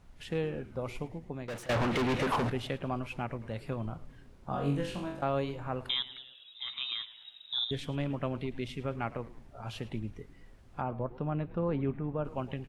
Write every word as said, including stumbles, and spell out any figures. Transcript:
সে দর্শকও কমে গেছে, এখন টিভিতে খুব বেশি একটা মানুষ নাটক দেখেও না। ঈদের সময় তা ওই হালকা ঈদের সময় মোটামুটি বেশিরভাগ নাটক আসে টিভিতে। আর বর্তমানে তো ইউটিউব আর কন্টেন্ট